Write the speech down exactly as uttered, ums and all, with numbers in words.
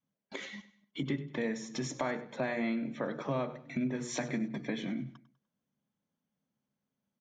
He did this despite playing for a club in the second division.